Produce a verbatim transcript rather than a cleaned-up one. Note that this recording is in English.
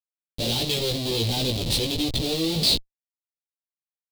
that I never really had an affinity towards.